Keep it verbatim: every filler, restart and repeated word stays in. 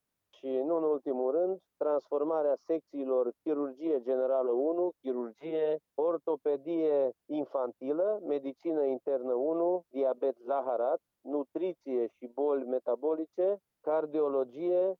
Și nu în ultimul rând, transformarea secțiilor chirurgie generală unu, chirurgie, ortopedie infantilă, medicină internă unu, diabet zaharat, nutriție și boli metabolice, cardiologie,